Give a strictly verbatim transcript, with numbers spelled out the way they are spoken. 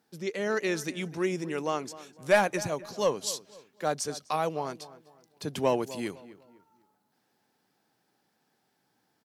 The air is that you breathe in your lungs. That is how close God says, I want to dwell with you.